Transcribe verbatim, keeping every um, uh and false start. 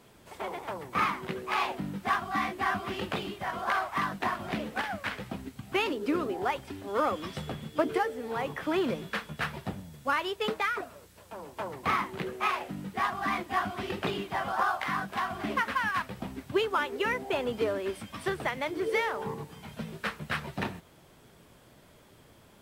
Fanny Dooley likes brooms, but doesn't like cleaning. Why do you think that? We want your Fanny Dooleys, so send them to Zoom.